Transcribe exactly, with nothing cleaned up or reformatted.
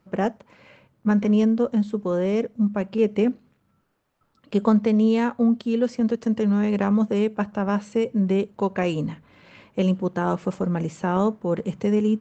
Pratt, manteniendo en su poder un paquete que contenía un kilo ciento ochenta y nueve gramos de pasta base de cocaína. El imputado fue formalizado por este delito